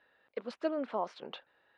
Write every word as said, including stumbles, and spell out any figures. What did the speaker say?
It was still unfastened.